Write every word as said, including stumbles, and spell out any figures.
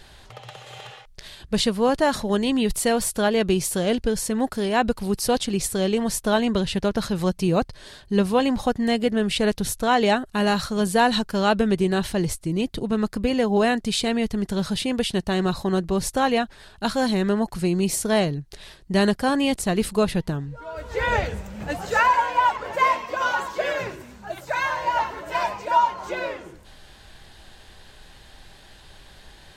בשבועות האחרונים יוצאי אוסטרליה בישראל פרסמו קריאה בקבוצות של ישראלים אוסטרלים ברשתות החברתיות לבוא למחות נגד ממשלת אוסטרליה על ההכרזה על הכרה במדינה פלסטינית ובמקביל אירועי אנטישמיות המתרחשים בשנתיים האחרונות באוסטרליה, אחריהם הם עוקבים מישראל. דנה קרני יצא לפגוש אותם.